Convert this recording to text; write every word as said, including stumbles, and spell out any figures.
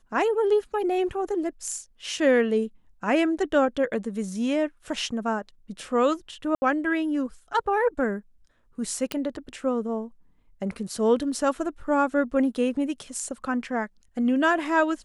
I will leave my name to other lips. Surely, I am the daughter of the Vizier Feshnavat, betrothed to a wandering youth, a barber, who sickened at the betrothal, and consoled himself with a proverb when he gave me the kiss of contract, and knew not how with